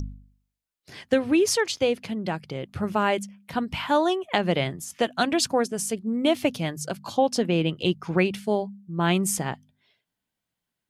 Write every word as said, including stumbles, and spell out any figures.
The research they've conducted provides compelling evidence that underscores the significance of cultivating a grateful mindset.